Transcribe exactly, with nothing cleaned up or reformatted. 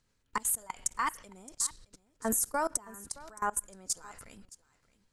I select Add Image and scroll down to Browse Image Library.